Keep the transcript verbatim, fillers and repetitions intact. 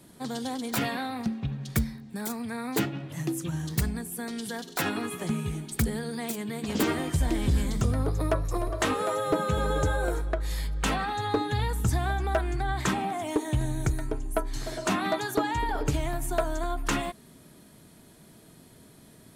Never let me down, no, no. That's why when the sun's up, I'm staying. Still laying in your bed saying, ooh, ooh, ooh, ooh. Got all this time on our hands, might as well cancel our plans.